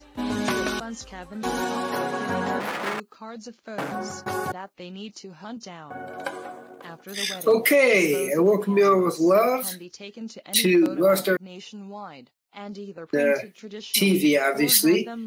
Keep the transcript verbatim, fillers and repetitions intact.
Once Kevin drew cards of foes that they need to hunt down. After the wedding, okay, and welcome you with love can be taken to, any to nationwide and either printed traditionally T V, obviously.